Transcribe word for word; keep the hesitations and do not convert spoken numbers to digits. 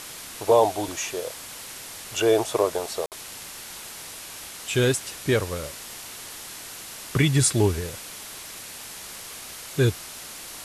Вам будущее. Джеймс Робинсон. Часть первая. Предисловие. Это